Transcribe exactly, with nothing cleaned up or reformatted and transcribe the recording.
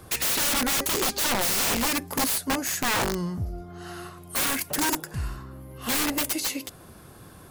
Şerbeti içime zehir kusmuşum. Artık halveti çek